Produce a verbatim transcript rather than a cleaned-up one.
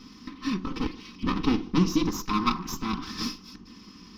Okay, okay, let's see the stomach, stomach.